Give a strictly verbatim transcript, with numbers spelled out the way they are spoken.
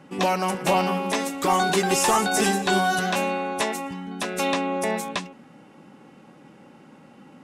Wanna, wanna, come give me something new.